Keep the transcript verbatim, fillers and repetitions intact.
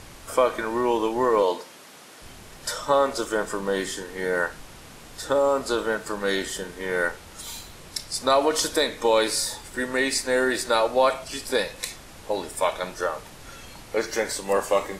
fucking rule the world. Tons of information here. Tons of information here. It's not what you think, boys. Freemasonry is not what you think. Holy fuck, I'm drunk. Let's drink some more fucking